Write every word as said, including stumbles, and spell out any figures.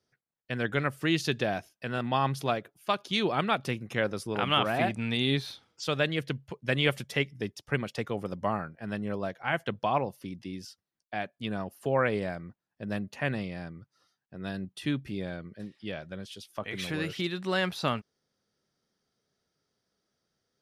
and they're going to freeze to death. And then mom's like, fuck you. I'm not taking care of this little I'm not brat. feeding these. So then you have to, then you have to take, they pretty much take over the barn. And then you're like, I have to bottle feed these at, you know, four a.m. and then ten a.m. and then two p.m. And yeah, then it's just fucking Make sure the, the heated lamp's on.